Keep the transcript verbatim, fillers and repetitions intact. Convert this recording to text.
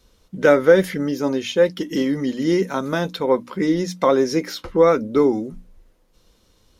Davey fut mis en échec et humilié à maintes reprises par les exploits d'Howe.